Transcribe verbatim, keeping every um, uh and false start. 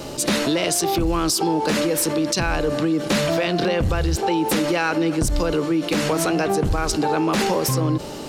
Less if you want smoke, I guess you be tired of breathing. Fan rap by the states and y'all niggas Puerto Rican. Boss, I got the boss, that I'm a post on.